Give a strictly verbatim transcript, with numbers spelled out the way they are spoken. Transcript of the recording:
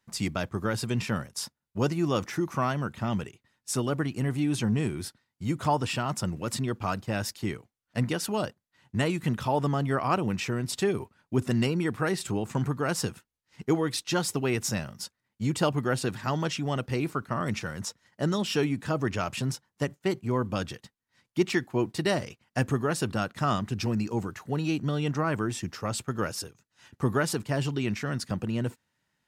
To you by Progressive Insurance. Whether you love true crime or comedy, celebrity interviews or news, you call the shots on what's in your podcast queue. And guess what? Now you can call them on your auto insurance too with the Name Your Price tool from Progressive. It works just the way it sounds. You tell Progressive how much you want to pay for car insurance, and they'll show you coverage options that fit your budget. Get your quote today at Progressive dot com to join the over twenty-eight million drivers who trust Progressive. Progressive Casualty Insurance Company and